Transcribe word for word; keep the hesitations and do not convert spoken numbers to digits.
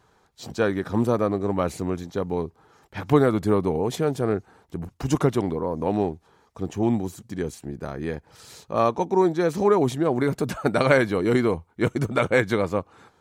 진짜 이게 감사하다는 그런 말씀을 진짜 뭐 백 번이라도 드려도 시간차를 부족할 정도로 너무 그런 좋은 모습들이었습니다. 예. 아, 거꾸로 이제 서울에 오시면 우리가 또 나가야죠. 여의도, 여의도 나가야죠. 가서